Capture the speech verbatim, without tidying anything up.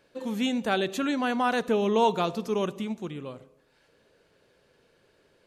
Cuvinte ale celui mai mare teolog al tuturor timpurilor.